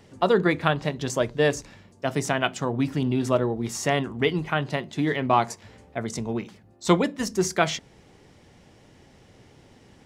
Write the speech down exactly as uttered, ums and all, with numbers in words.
Other great content just like this, definitely sign up to our weekly newsletter where we send written content to your inbox every single week. So with this discussion,